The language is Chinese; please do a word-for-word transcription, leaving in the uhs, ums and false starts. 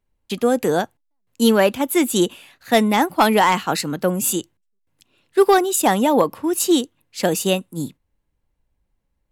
是多德，因为他自己很难狂热爱好什么东西。如果你想要我哭泣，首先你